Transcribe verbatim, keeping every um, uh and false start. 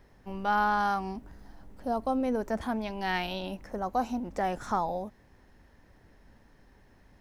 บ้างคือเราก็ไม่รู้จะทำยังไงคือเราก็เห็นใจเขา